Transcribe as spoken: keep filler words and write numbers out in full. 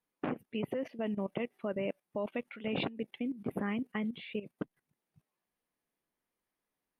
His pieces were noted for their perfect relation between design and shape.